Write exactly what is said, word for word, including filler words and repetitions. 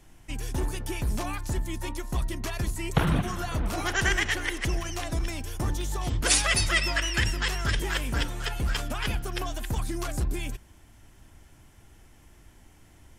You can kick rocks if you think you're fucking better. See, I will outwork you, turn you to an enemy. Hurt you so bad that you're gonna need some therapy. I got the motherfucking recipe.